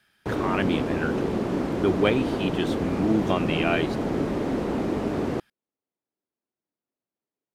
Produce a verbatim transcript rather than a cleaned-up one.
economy of energy. The way he just moved on the ice.